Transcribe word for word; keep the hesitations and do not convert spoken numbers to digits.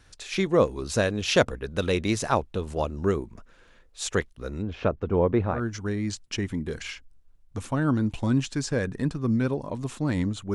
She rose and shepherded the ladies out of one room. Strickland shut the door behind. Large raised chafing dish. The fireman plunged his head into the middle of the flames with